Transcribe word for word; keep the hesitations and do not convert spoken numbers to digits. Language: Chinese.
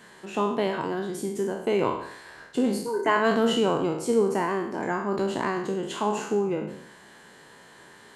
双倍好像是薪资的费用，就是你所有加班都是有有记录在案的，然后都是按就是超出原